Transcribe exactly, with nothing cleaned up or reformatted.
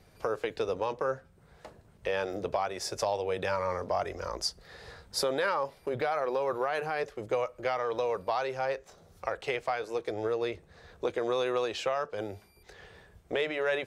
perfect to the bumper, and the body sits all the way down on our body mounts. So now we've got our lowered ride height, we've got, got our lowered body height, our K five's looking really, looking really, really sharp and maybe ready